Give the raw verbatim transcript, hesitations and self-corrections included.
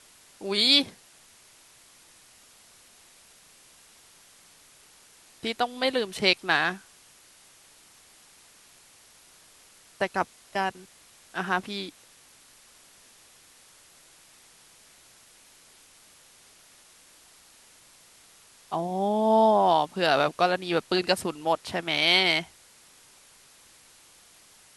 อุ๊ยพี่ต้องไม่ลืมเช็คนะแต่กลับกันอ่ะฮะพี่อ๋อเผื่อแบบกรณีแบบปืนกระสุนหมดใช่ไหม